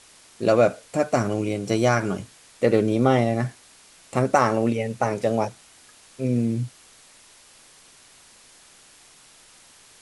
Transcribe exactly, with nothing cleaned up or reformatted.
แล้วแบบถ้าต่างโรงเรียนจะยากหน่อยแต่เดี๋ยวนี้ไม่แล้วนะทั้งต่างโรงเรียนต่างจังหวัดอืม